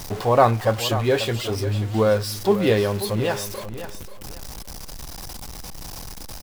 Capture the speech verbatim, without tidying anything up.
poranka przebija się przez mgłę spowijającą miasto.